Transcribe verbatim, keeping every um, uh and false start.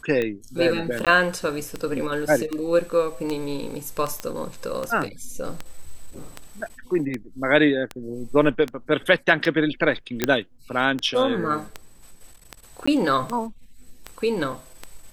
Ok, Vivo bene, in bene. Francia, ho vissuto prima a Bene. Lussemburgo, quindi mi, mi sposto molto Ah, spesso. beh, quindi magari ecco, zone per- perfette anche per il trekking, dai, Francia Insomma, e... qui no, No? qui no.